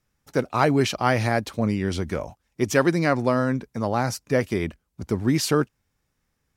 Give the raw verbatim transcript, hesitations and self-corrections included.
that I wish I had twenty years ago. It's everything I've learned in the last decade with the research